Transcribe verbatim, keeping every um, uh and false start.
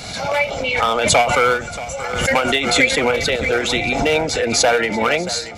Um, it's offered Monday, Tuesday, Wednesday, and Thursday evenings and Saturday mornings.